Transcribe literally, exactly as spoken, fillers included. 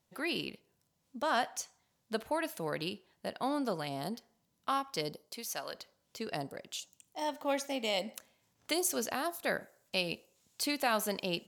agreed, but the Port Authority that owned the land opted to sell it to Enbridge. Of course they did. This was after a two thousand eight